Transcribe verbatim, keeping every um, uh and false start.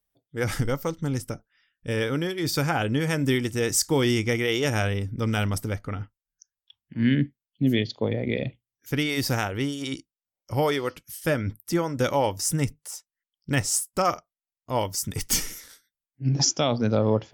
Vi har, vi har följt med en lista. Eh, och nu är det ju så här. Nu händer ju lite skojiga grejer här i de närmaste veckorna. Mm, nu blir det skojiga grejer. För det är ju så här. Vi har ju vårt femtionde avsnitt. Nästa avsnitt. Nästa avsnitt av vårt